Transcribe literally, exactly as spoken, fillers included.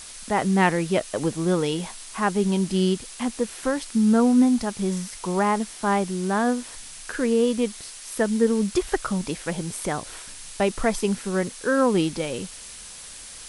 that matter yet with Lily, having indeed, at the first moment of his gratified love, created some little difficulty for himself by pressing for an early day,